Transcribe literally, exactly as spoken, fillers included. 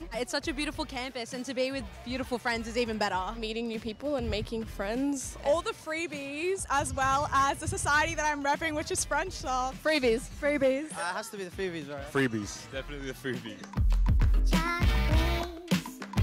It's such a beautiful campus, and to be with beautiful friends is even better. Meeting new people and making friends. All the freebies, as well as the society that I'm repping, which is French Shop. Freebies. Freebies. Uh, it has to be the freebies, right? Freebies. Definitely the freebies.